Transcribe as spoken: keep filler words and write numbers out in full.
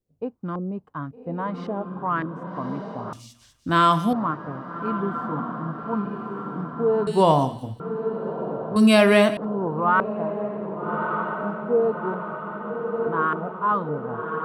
Economic and Financial Crimes Commission na-ahụ maka ịlụso mpụ mpụ ego ọgụ, gụnyere nrụrụ aka, mpụ ego, na aghụghọ.